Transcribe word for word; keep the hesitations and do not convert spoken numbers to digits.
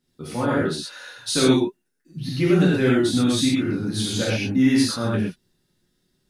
the fires. So, given that there is no secret that this recession is kind of